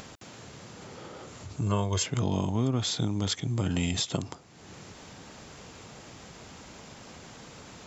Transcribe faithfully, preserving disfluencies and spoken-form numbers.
ногу свело вырос сын баскетболистом